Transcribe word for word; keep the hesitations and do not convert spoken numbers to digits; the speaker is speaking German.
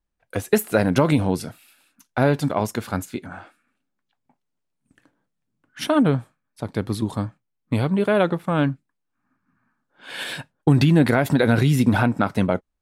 Es ist seine Jogginghose. Alt und ausgefranst wie immer. Schade, sagt der Besucher. Mir haben die Räder gefallen. Undine greift mit einer riesigen Hand nach dem Balkon.